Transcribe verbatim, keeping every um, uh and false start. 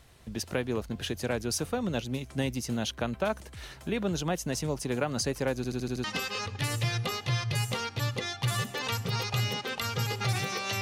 Без пробелов напишите «Радио эс эф эм» и нажмите, найдите наш контакт, либо нажимайте на символ Telegram на сайте радио.